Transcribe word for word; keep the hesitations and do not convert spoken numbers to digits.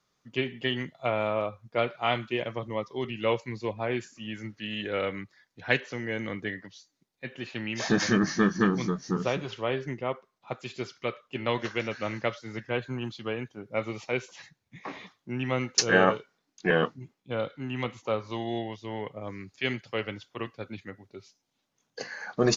Ge gegen äh, galt A M D einfach nur als, oh, die laufen so heiß, die sind wie, ähm, wie Heizungen und da gibt es etliche Memes drüber. Und seit es Ryzen gab, hat sich das Blatt genau gewendet. Dann gab es diese gleichen Memes wie bei Intel. Also das heißt, niemand, äh, Ja, ja. ja, niemand ist da so, so ähm, firmentreu, wenn das Produkt halt nicht mehr gut ist. Und ich